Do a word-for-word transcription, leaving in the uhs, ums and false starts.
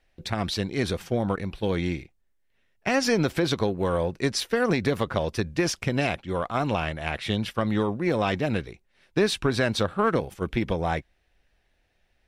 Thompson is a former employee. As in the physical world, it's fairly difficult to disconnect your online actions from your real identity. This presents a hurdle for people like